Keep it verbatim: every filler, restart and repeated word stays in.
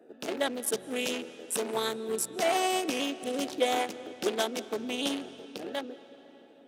And love me so free. Someone who's ready to share. Will love me for me. And love me.